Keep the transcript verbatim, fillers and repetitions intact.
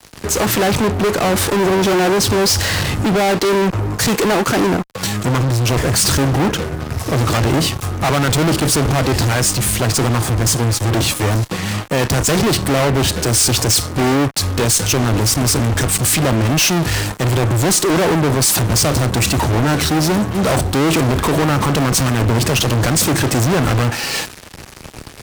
Jetzt auch vielleicht mit Blick auf unseren Journalismus über den Krieg in der Ukraine. Wir machen diesen Job extrem gut, also gerade ich. Aber natürlich gibt es so ein paar Details, die vielleicht sogar noch verbesserungswürdig wären. Äh, tatsächlich glaube ich, dass sich das Bild des Journalismus in den Köpfen vieler Menschen entweder bewusst oder unbewusst verbessert hat durch die Corona-Krise. Und auch durch und mit Corona konnte man zwar in der Berichterstattung ganz viel kritisieren, aber